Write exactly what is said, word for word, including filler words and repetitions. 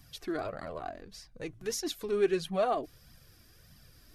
throughout our lives. Like, this is fluid as well.